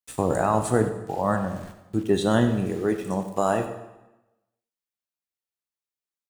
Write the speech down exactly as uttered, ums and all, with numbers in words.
for Alfred Borner, who designed the original five